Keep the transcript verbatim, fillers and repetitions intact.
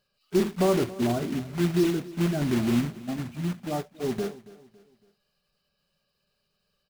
This butterfly is usually seen on the wing from June to October.